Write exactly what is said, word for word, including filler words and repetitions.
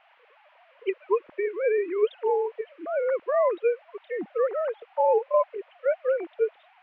It would be very useful if my browser could rehearse all of its references.